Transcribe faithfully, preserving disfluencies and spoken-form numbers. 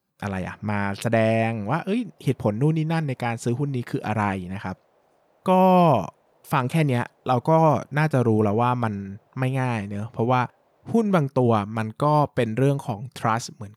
อะไรอะมาแสดงว่าเอ้ยเหตุผลนู่นนี่นั่นในการซื้อหุ้นนี้คืออะไรนะครับก็ฟังแค่นี้เราก็น่าจะรู้แล้วว่ามันไม่ง่ายเนอะเพราะว่าหุ้นบางตัวมันก็เป็นเรื่องของ trust เหมือน